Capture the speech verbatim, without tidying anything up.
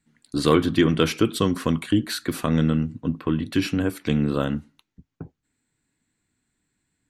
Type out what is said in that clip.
sollte die Unterstützung von Kriegsgefangenen und politischen Häftlingen sein.